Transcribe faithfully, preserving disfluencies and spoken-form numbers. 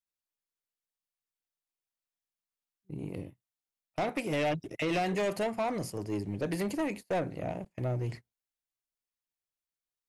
İyi. Kanka peki eğlence, eğlence ortamı falan nasıldı İzmir'de? Bizimki de güzeldi ya. Fena değil.